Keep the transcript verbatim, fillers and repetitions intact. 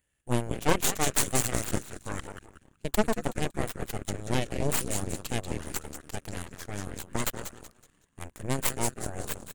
When George starts visiting his father, he took up the papers which had been laid loosely on the table as they were taken out of Trailer's basket, and commenced operations